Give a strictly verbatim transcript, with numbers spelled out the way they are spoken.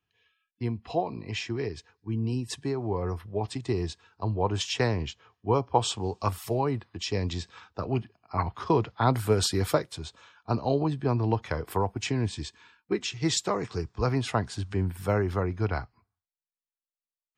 The important issue is we need to be aware of what it is and what has changed. Where possible, avoid the changes that would or could adversely affect us, and always be on the lookout for opportunities, which historically Blevins Franks has been very, very good at.